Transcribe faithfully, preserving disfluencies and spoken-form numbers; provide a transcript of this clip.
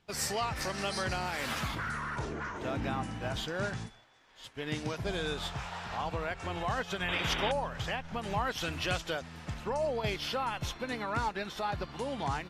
The slot from number nine. Dug out Boeser. Spinning with it is Oliver Ekman-Larsson, and he scores. Ekman-Larsson, just a throwaway shot spinning around inside the blue line.